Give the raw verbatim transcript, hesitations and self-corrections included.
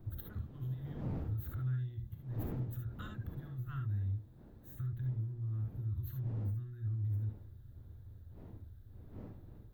które umożliwiły z kolei innej spółce, ale powiązanej z tymi dwoma osobom znanego biznesu.